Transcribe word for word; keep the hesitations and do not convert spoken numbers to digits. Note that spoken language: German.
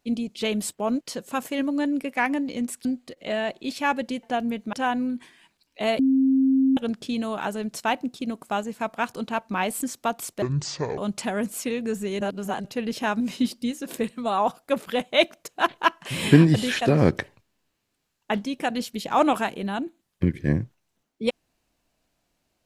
in die James-Bond-Verfilmungen gegangen. Insgesamt, äh, ich habe die dann mit Matern äh, im Kino, also im zweiten Kino quasi verbracht und habe meistens Bud Spencer und Terence Hill gesehen. Also natürlich haben mich diese Filme auch geprägt. Bin ich stark. Ich, an die kann ich mich auch noch erinnern. Okay.